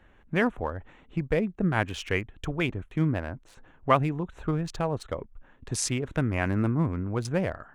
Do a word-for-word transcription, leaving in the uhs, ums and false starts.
Therefore, he begged the magistrate to wait a few minutes while he looked through his telescope to see if the Man in the Moon was there.